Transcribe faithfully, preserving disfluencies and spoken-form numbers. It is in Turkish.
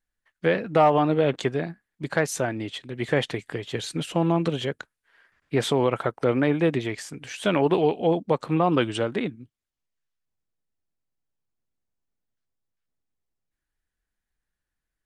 Ve davanı belki de birkaç saniye içinde, birkaç dakika içerisinde sonlandıracak. Yasal olarak haklarını elde edeceksin. Düşünsene o da o, o bakımdan da güzel değil mi?